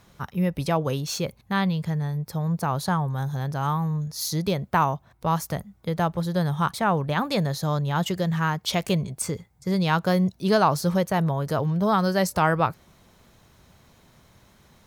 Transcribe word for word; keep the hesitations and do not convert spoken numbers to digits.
啊，因为比较危险。那你可能从早上，我们可能早上十点到 Boston， 就到波士顿的话，下午两点的时候你要去跟他 check in 一次，就是你要跟一个老师会在某一个，我们通常都在 Starbucks。